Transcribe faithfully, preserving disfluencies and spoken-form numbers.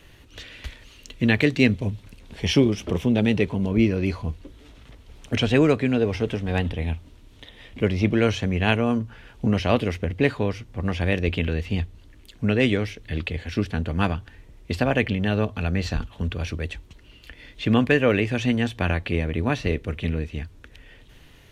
En aquel tiempo, Jesús, profundamente conmovido, dijo: «Os aseguro que uno de vosotros me va a entregar». Los discípulos se miraron unos a otros perplejos por no saber de quién lo decía. Uno de ellos, el que Jesús tanto amaba, estaba reclinado a la mesa junto a su pecho. Simón Pedro le hizo señas para que averiguase por quién lo decía.